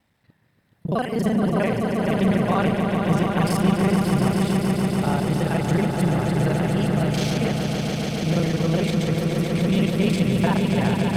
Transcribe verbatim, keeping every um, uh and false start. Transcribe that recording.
What is in the way in your body? Is it I sleep too much? Uh, is it I drink too much? Is it I eat like shit? You know, your relationships, your communication, you have to have